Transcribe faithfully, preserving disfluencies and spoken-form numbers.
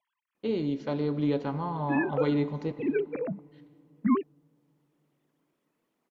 Et il fallait obligatoirement envoyer des containers.